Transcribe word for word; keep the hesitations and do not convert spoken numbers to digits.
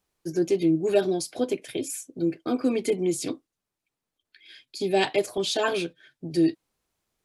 se doter d'une gouvernance protectrice, donc un comité de mission, qui va être en charge de